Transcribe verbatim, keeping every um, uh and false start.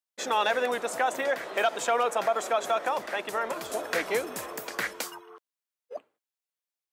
On everything we've discussed here, hit up the show notes on butterscotch dot com. Thank you very much. Thank you.